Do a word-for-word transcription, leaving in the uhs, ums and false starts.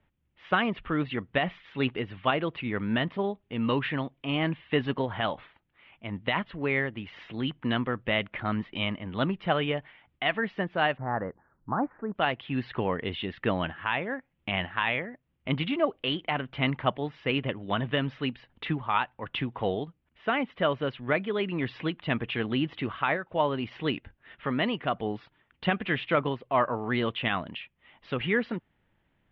Science proves your best sleep is vital to your mental, emotional, and physical health. And that's where the Sleep Number bed comes in. And let me tell you, ever since I've had it, my sleep I Q score is just going higher and higher. And did you know eight out of ten couples say that one of them sleeps too hot or too cold? Science tells us regulating your sleep temperature leads to higher quality sleep. For many couples, temperature struggles are a real challenge. So here's some